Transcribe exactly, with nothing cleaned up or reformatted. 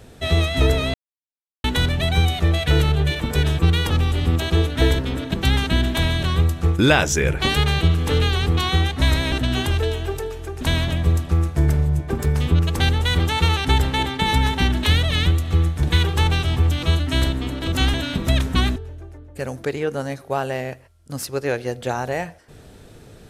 Laser. Era un periodo nel quale non si poteva viaggiare,